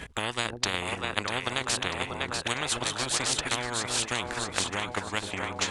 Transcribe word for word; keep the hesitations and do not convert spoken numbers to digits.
All that day, and all the next day, Wemyss was Lucy's tower of strength and rank of refuge.